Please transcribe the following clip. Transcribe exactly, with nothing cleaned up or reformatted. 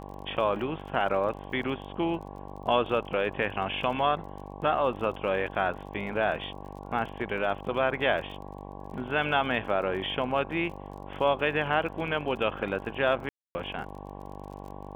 چالوس، تراس، فیروزکوه، آزادراه تهران شمال و آزادراه قزوین رشت. مسیر رفت و برگشت. ضمن محورهای شمالی فاقد هر گونه مداخلت جوی باشند.